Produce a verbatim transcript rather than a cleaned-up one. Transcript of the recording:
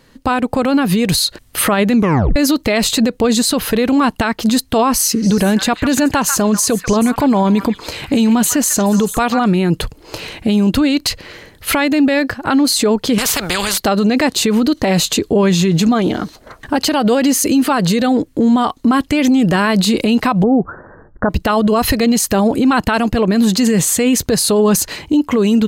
para o coronavírus. Frydenberg fez o teste depois de sofrer um ataque de tosse durante a apresentação de seu plano econômico em uma sessão do parlamento. Em um tweet, Frydenberg anunciou que recebeu o resultado negativo do teste hoje de manhã. Atiradores invadiram uma maternidade em Cabul, capital do Afeganistão, e mataram pelo menos dezesseis pessoas, incluindo